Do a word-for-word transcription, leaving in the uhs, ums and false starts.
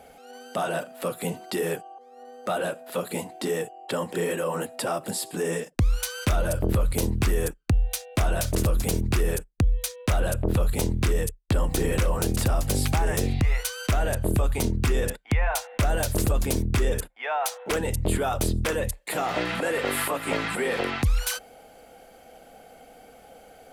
Buy that fucking dip. Buy that fucking dip. Dump it on the top and split. Buy that fucking dip. Buy that fucking dip. Buy that fucking dip. Dump it on the top and split. Buy that fucking dip. Yeah. Buy that fucking dip. Yeah. When it drops, better cop. Let it fucking rip.